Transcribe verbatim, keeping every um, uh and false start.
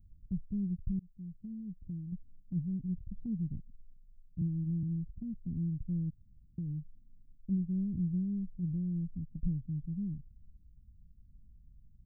The story was passed by a forward plan of that which preceded it, and our man was constantly employed here, and the girl in various laborious occupations within.